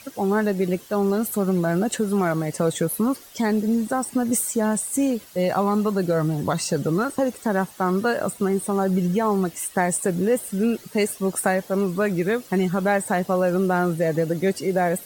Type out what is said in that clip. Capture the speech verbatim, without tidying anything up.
onlarla birlikte onların sorunlarına çözüm aramaya çalışıyorsunuz. Kendinizi aslında bir siyasi e, alanda da görmeye başladınız. Her iki taraftan da aslında insanlar bilgi almak isterse bile sizin Facebook sayfanıza girip hani haber sayfalarından ziyade ya da göç idaresi